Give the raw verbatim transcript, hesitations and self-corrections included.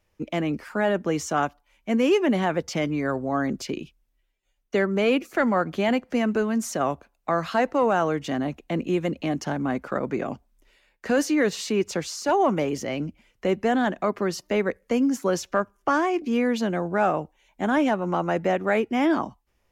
and incredibly soft. And they even have a ten-year warranty. They're made from organic bamboo and silk, are hypoallergenic, and even antimicrobial. Cozy Earth sheets are so amazing. They've been on Oprah's favorite things list for five years in a row, and I have them on my bed right now.